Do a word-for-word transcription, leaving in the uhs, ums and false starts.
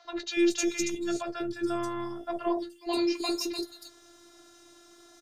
Czy jeszcze jakieś inne patenty na, na prąd? Mamy już bardzo